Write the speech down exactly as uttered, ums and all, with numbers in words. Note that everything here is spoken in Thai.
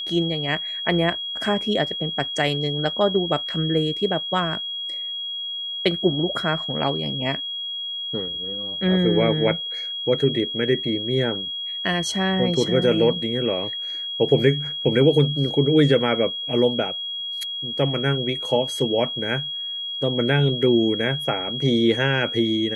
กินอย่างเงี้ยอันเนี้ยค่าที่อาจจะเป็นปัจจัยหนึ่งแล้วก็ดูแบบทำเลที่แบบว่าเป็นกลุ่มลูกค้าของเราอย่างเงี้ยอ๋ออืก็คือว่าวัดมวัตถุดิบไม่ได้พรีเมียมอ่าใช่ต้นทุนใช่ก็จะลดนี้เหรอผมผมนึกผมนึกว่าคุณคุณอุ้ยจะมาแบบอารมณ์แบบต้องมานั่งวิเคราะห์สวอตนะต้องมานั่งดูนะสามพีห้าพี